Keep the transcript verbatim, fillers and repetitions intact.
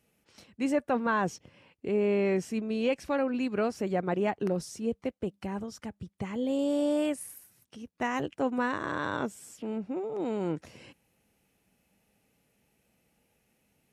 Dice Tomás, eh, si mi ex fuera un libro, se llamaría Los siete pecados capitales. ¿Qué tal, Tomás? Uh-huh.